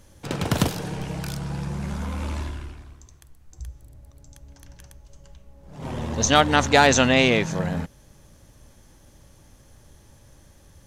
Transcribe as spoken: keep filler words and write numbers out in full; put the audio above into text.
There's not enough guys on A A for him.